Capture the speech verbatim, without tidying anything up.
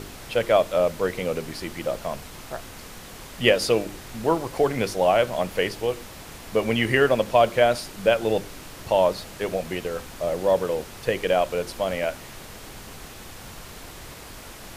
check out uh, breaking O W C P dot com. Right. Yeah, so we're recording this live on Facebook, but when you hear it on the podcast, that little pause, it won't be there. Uh, Robert will take it out, but it's funny. I,